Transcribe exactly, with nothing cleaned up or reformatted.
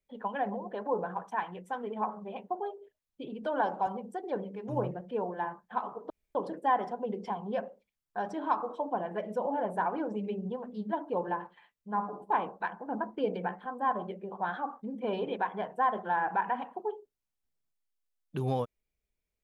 thì có nghĩa là mỗi cái buổi mà họ trải nghiệm xong thì họ cảm thấy hạnh phúc ấy. Thì ý tôi là có những rất nhiều những cái buổi mà kiểu là họ cũng tổ chức ra để cho mình được trải nghiệm, uh, chứ họ cũng không phải là dạy dỗ hay là giáo điều gì mình, nhưng mà ý là kiểu là nó cũng phải, bạn cũng phải mất tiền để bạn tham gia được những cái khóa học như thế để bạn nhận ra được là bạn đang hạnh phúc ấy. Đúng rồi.